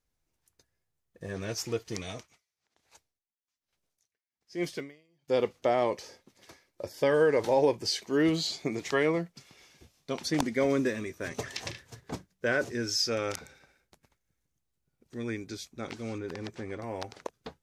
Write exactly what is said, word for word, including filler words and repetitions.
And that's lifting up. Seems to me that about a third of all of the screws in the trailer don't seem to go into anything. That is uh, really just not going into anything at all.